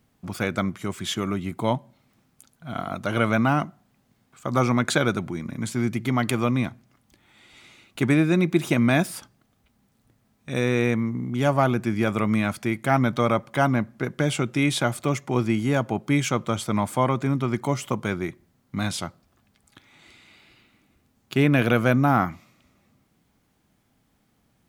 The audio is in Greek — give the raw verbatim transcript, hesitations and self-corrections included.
που θα ήταν πιο φυσιολογικό. Τα Γρεβενά φαντάζομαι ξέρετε που είναι, είναι στη Δυτική Μακεδονία. Και επειδή δεν υπήρχε μεθ, ε, για βάλε τη διαδρομή αυτή, κάνε τώρα, κάνε, πες ότι είσαι αυτός που οδηγεί από πίσω από το ασθενοφόρο, ότι είναι το δικό σου το παιδί μέσα. Και είναι Γρεβενά,